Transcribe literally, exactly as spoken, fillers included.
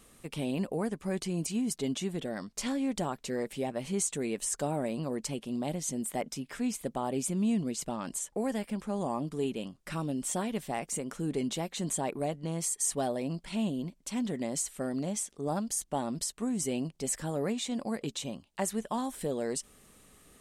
or the proteins used in Juvederm. Tell your doctor if you have a history of scarring or taking medicines that decrease the body's immune response or that can prolong bleeding. Common side effects include injection site redness, swelling, pain, tenderness, firmness, lumps, bumps, bruising, discoloration, or itching. As with all fillers,